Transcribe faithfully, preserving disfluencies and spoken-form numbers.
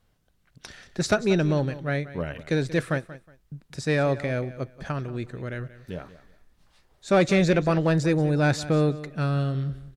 To stop me in a moment, right? Right. Because it's different to say, oh, okay, a, a pound a week or whatever. Yeah. So I changed it up on Wednesday when we last spoke. Um,